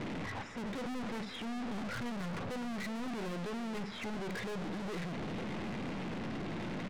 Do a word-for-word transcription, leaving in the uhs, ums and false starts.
Cette augmentation entraîne un prolongement de la domination des clubs ibériens.